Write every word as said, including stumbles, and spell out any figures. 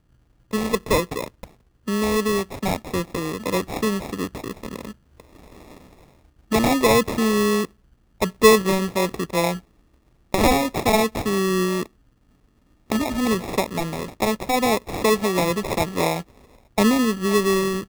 This is appropriate. Maybe it's not true for you, but it seems to be true for me. When I go to a big room full of people, I try to, I don't have any set members, but I try to say hello to several, and then really